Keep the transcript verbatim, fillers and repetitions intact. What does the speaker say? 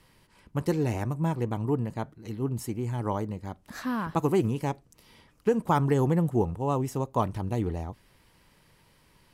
มันจะแหลมมากๆเลยบางรุ่นนะครับไอ้รุ่นซีรีส์ห้าร้อยนะครับปรากฏว่าอย่างนี้ครับเรื่องความเร็วไม่ต้องห่วงเพราะว่าวิศวกรทำได้อยู่แล้ว